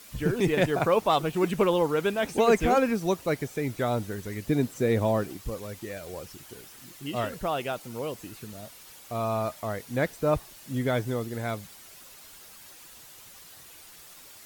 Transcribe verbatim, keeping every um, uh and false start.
jersey yeah. as your profile picture. Would you put a little ribbon next well, to it? Well, it kind of just looked like a Saint John's jersey. Like it didn't say Hardy, but like yeah, it was his jersey. He right. probably got some royalties from that. Uh, all right, next up, you guys knew I was gonna have